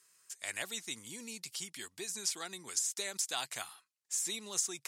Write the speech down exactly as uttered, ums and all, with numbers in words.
and everything you need to keep your business running with Stamps dot com. Seamlessly